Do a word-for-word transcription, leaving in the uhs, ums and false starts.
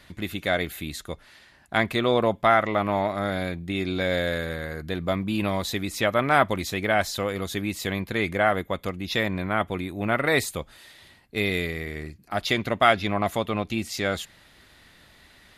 semplificare il fisco. Anche loro parlano eh, del, del bambino seviziato a Napoli, sei grasso e lo seviziano in tre, grave, quattordicenne, Napoli, un arresto. E a centropagina una fotonotizia